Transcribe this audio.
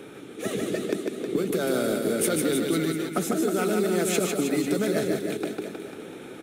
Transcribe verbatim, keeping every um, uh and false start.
وانت فجأة بتقول لي اصل انت زعلان مني يا فشخ، انت مالك؟